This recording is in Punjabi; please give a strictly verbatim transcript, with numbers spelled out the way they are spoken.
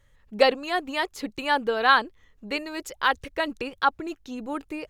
ਗਰਮੀਆਂ ਦੀਆਂ ਛੁੱਟੀਆਂ ਦੌਰਾਨ ਦਿਨ ਵਿੱਚ ਅੱਠ ਘੰਟੇ ਆਪਣੇ ਕੀਬੋਰਡ 'ਤੇ